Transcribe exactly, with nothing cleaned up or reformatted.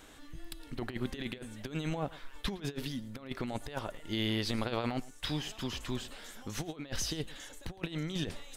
Donc écoutez les gars, donnez-moi tous vos avis dans les commentaires et j'aimerais vraiment tous, tous, tous vous remercier pour les mille